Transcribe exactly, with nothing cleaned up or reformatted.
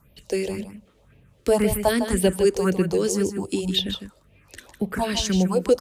чотири. Перестаньте запитувати дозвіл у інших. У кращому випадку